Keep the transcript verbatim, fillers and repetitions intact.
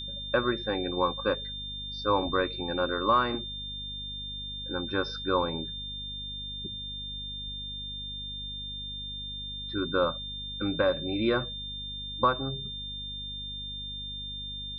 everything in one click. So I'm breaking another line, and I'm just going to the Embed Media button,